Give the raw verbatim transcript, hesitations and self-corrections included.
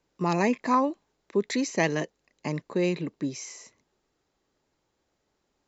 Ma Lai Gao Putri Salad and Kueh Lupis